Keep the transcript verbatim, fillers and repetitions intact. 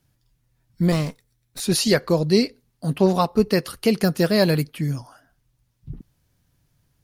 Mais, ceci accordé, on trouvera peut-être quelque intérêt à la lecture.